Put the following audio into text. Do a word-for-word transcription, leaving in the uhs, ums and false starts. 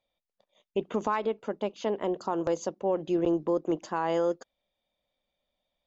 It provided protection and convoy support during both Mikhail Khatlon's